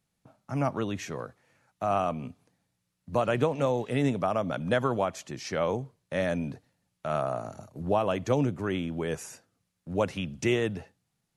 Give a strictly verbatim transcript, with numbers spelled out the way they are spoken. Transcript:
I'm not really sure. Um, but I don't know anything about him. I've never watched his show. And uh, while I don't agree with what he did